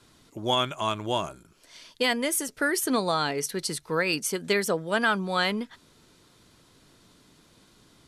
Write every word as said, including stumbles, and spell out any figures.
One-on-one. Yeah, and this is personalized, which is great. So there's a one-on-one